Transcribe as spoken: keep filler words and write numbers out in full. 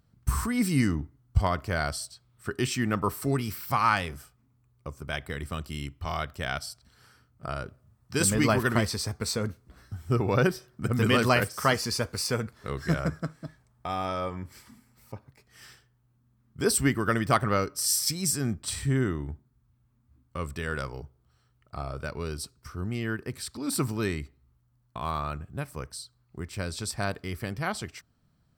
preview podcast for issue number forty-five of the Backyardy Funky podcast. Uh, this the week we're going to be crisis episode. The what? The, the midlife, midlife crisis. crisis episode. Oh god. um, fuck. This week we're going to be talking about season two of Daredevil. Uh, that was premiered exclusively on Netflix, which has just had a fantastic. Tr-